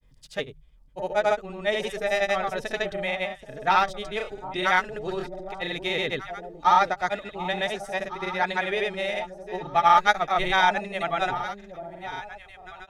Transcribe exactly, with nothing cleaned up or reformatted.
छै। ओकर उन्नैस सय अड़सठि मे राष्ट्रीय उद्यान घोषित कयल गेल आ तखन उन्नैस सय तिरानबे मे ओ बाघ अभयारण्य बनल।